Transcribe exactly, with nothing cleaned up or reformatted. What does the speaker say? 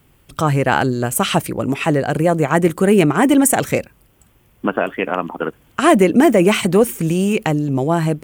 القاهرة الصحفي والمحلل الرياضي عادل كريم. عادل، مساء الخير. مساء الخير، أهلا بحضرتك. عادل، ماذا يحدث للمواهب